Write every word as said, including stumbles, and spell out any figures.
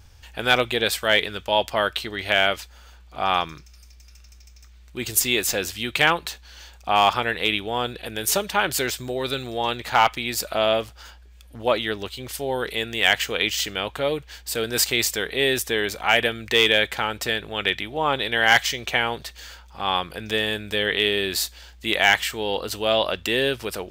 And that'll get us right in the ballpark. Here we have, um, we can see it says view count, uh, one hundred eighty-one, and then sometimes there's more than one copies of what you're looking for in the actual H T M L code. So in this case there is, there's item data content one eighty-one, interaction count, um, and then there is the actual as well a div with a